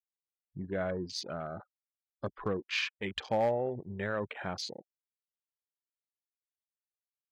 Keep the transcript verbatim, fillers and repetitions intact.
you guys uh, approach a tall, narrow castle.